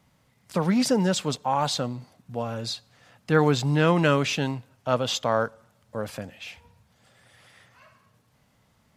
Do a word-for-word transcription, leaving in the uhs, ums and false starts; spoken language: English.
The reason this was awesome was there was no notion of a start or a finish.